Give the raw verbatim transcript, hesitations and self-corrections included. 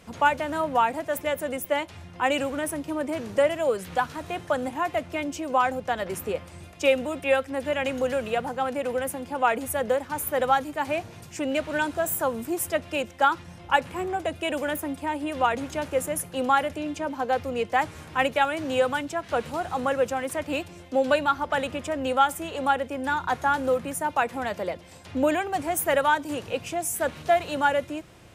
झपाट्यानं वाढत असल्याचं दिसतंय आणि रुग्णसंख्येमध्ये दररोज दहा ते पंधरा टक्क्यांची वाढ होताना दिसतेय। चेंबूर, टिळकनगर आणि मुलुंड या भागामध्ये रुग्णसंख्या वाढीचा दर हा सर्वाधिक आहे, शून्य पूर्णांक सव्वीस टक्के इतका। अठ्ठ्याण्णव टक्के रुग्णसंख्या ही वाढीच्या केसेस इमारतींच्या भागातून येतात आणि त्यामुळे नियमांच्या कठोर अंमलबजावणीसाठी मुंबई महापालिकेच्या निवासी इमारतींना आता नोटिसा पाठवण्यात आल्यात। मुलुंडमध्ये सर्वाधिक एकशे सत्तर इमारती